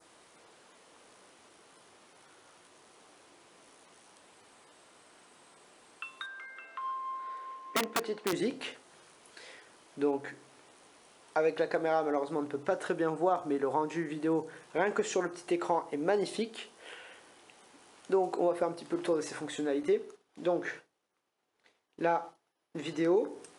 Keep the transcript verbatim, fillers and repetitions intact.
Une petite musique. Donc avec la caméra malheureusement on ne peut pas très bien voir, mais le rendu vidéo rien que sur le petit écran est magnifique. Donc on va faire un petit peu le tour de ces fonctionnalités. Donc la vidéo,